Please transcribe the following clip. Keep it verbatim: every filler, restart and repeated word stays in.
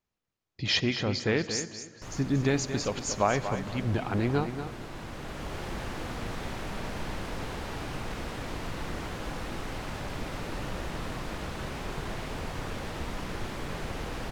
Die Shaker selbst sind indes bis auf zwei verbliebene Anhänger